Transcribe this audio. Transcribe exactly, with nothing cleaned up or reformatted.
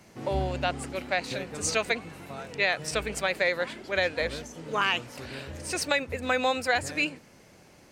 Oh, that's a good question. The stuffing. Yeah, stuffing's my favourite, without a doubt. Why? It's just my my mum's recipe.